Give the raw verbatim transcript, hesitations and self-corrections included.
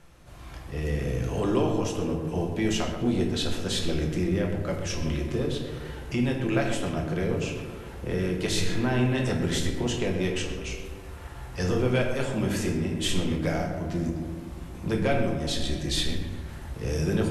Ε, ο λόγος τον, ο οποίος ακούγεται σε αυτά τα συλλαλητήρια από κάποιους ομιλητές είναι τουλάχιστον ακραίος ε, και συχνά είναι εμπριστικός και αδιέξοδος. Εδώ βέβαια έχουμε ευθύνη συνολικά ότι δεν κάνουμε μια συζήτηση, ε, δεν έχουμε